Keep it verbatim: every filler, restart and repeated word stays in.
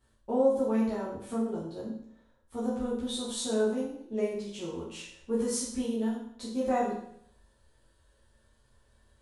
all the way down from London, for the purpose of serving Lady George with a subpoena to give evidence.